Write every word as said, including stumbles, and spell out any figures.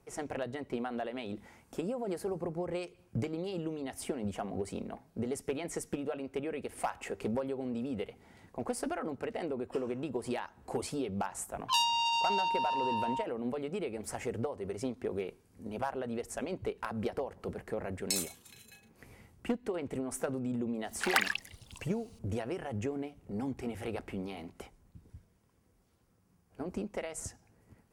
Sempre la gente mi manda le mail che io voglio solo proporre delle mie illuminazioni, diciamo così, no? Delle esperienze spirituali interiori che faccio e che voglio condividere. Con questo però non pretendo che quello che dico sia così e basta, no? Quando anche parlo del Vangelo non voglio dire che un sacerdote, per esempio, che ne parla diversamente abbia torto perché ho ragione io. Più tu entri in uno stato di illuminazione, più di aver ragione non te ne frega più niente. Non ti interessa.